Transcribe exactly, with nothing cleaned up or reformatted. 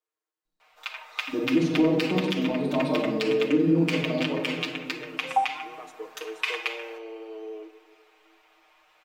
De vídeos cortos, ¿cómo estamos hablando? ¿De diez minutos más cortos?